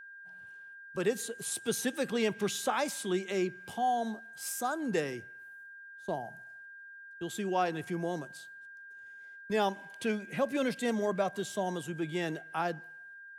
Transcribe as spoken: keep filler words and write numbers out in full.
But it's specifically and precisely a Palm Sunday psalm. You'll see why in a few moments. Now, to help you understand more about this psalm as we begin, I'd